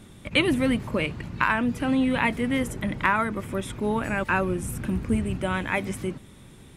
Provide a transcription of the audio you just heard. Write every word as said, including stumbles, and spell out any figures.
It was really quick. I'm telling you, I did this an hour before school and I, I was completely done. I just did